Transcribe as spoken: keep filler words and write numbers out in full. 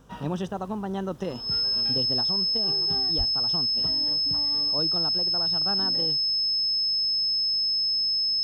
Hemos estado acompañándote desde las once y hasta las once. Hoy con la plec de la sardana desde